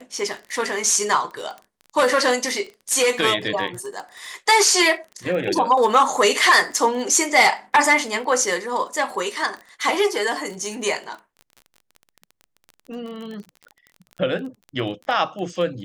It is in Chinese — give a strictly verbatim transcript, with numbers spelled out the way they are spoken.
写成说成洗脑歌，或者说成就是接歌这样子的。对对对，但是我们我们回看，从现在二三十年过去了之后再回看，还是觉得很经典的。嗯，可能有大部分